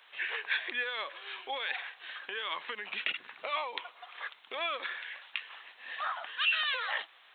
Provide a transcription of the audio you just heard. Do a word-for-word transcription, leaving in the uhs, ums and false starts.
Yeah, what? Yeah, I'm finna get. Oh! Ugh!